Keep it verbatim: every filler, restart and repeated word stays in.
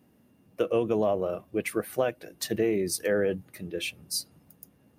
the Ogallala, which reflect today's arid conditions.